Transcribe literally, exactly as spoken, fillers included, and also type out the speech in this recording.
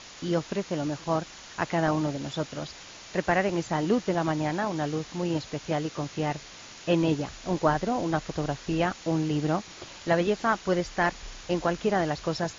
y ofrece lo mejor a cada uno de nosotros. Reparar en esa luz de la mañana, una luz muy especial, y confiar en ella. Un cuadro, una fotografía, un libro. La belleza puede estar en cualquiera de las cosas